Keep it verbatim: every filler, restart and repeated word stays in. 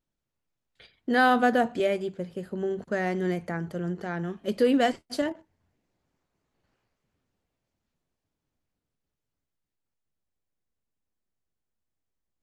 No, vado a piedi perché comunque non è tanto lontano. E tu invece?